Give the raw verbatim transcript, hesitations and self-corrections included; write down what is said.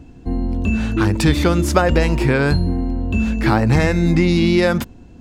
Ein Tisch und zwei Bänke, kein Handy.